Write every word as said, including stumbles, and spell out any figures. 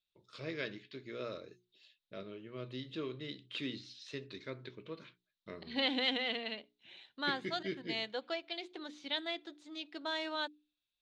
海外に行くときは、あの、今まで以上に注意せんといかんってことだ。うん。まあ、そうですね。どこ行くにしても知らない土地に行く場合は